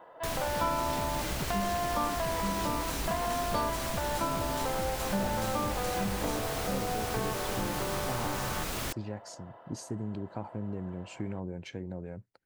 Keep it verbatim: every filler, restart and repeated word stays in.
Sıcaksın. İstediğin gibi kahveni demliyorsun, suyunu alıyorsun, çayını alıyorsun.